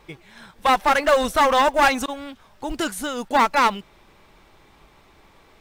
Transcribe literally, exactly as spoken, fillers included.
Và pha đánh đầu sau đó của Anh Dũng cũng thực sự quả cảm.